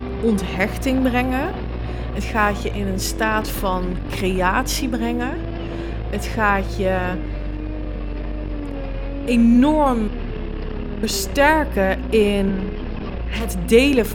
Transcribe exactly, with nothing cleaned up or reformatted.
onthechting brengen. Het gaat je in een staat van creatie brengen. Het gaat je enorm versterken in het delen